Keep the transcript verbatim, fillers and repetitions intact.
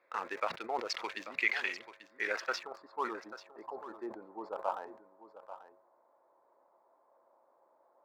Un département d'astrophysique est créé et la station sismologique est complétée de nouveaux appareils.